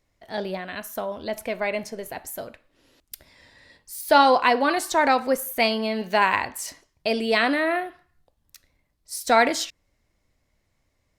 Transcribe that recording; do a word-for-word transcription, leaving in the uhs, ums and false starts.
Eliana. So let's get right into this episode. So I want to start off with saying that Eliana started